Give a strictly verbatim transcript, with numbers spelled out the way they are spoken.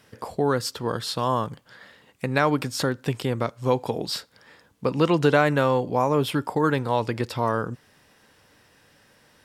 a chorus to our song, and now we could start thinking about vocals. But little did I know, while I was recording all the guitar,